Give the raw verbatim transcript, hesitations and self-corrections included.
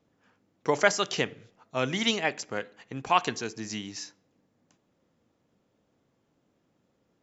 Professor Kim, a leading expert in Parkinson's disease.